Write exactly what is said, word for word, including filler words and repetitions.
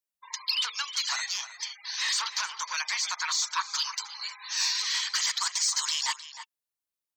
Non ti fare niente, soltanto quella che è stata una spacco in due. Quella tua testolina